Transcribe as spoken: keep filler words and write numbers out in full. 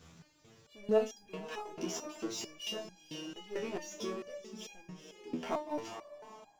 He must be for this association, a very obscure that he can be proud of.